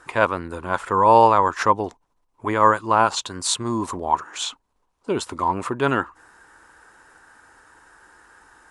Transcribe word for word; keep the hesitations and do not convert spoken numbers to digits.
Kevin, that after all our trouble, we are at last in smooth waters. There's the gong for dinner.